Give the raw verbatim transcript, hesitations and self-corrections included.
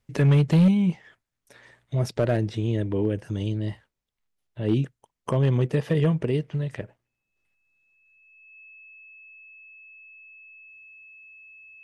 E também tem umas paradinhas boas também, né? Aí come muito é feijão preto, né, cara?